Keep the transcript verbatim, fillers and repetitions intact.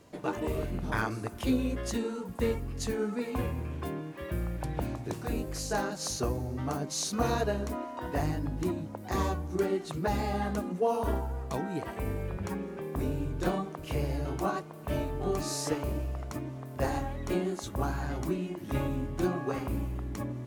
I'm the key to victory. The Greeks are so much smarter than the average man of war. Oh yeah. We don't care what people say. That is why we lead the way.